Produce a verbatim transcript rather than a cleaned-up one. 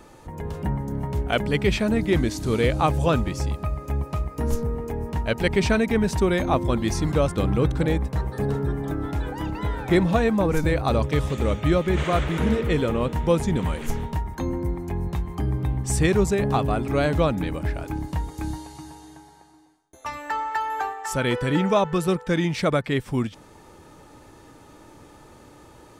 اپلیکیشن گیم استور افغان بیسیم. اپلیکیشن گیم استور افغان بیسیم را دانلود کنید. گیم های مورد علاقه خود را بیابید و بدون اعلانات بازی نمایید. سه روز اول رایگان می باشد. سریعترین و بزرگترین شبکه فور جی